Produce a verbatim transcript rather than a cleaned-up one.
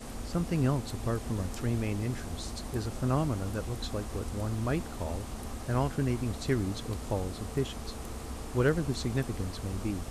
Something else apart from our three main interests is a phenomenon that looks like what one might call an alternating series of falls of fishes, whatever the significance may be.